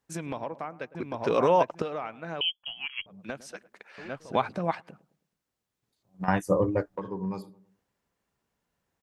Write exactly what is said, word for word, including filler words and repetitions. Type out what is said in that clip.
لازم مهارات عندك تقرا تقرا عنها بنفسك واحده واحده. انا عايز اقول لك برضه بمناسبه